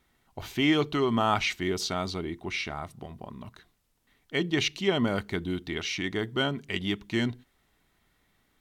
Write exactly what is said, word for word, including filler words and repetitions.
A féltől másfél százalékos sávban vannak. Egyes kiemelkedő térségekben egyébként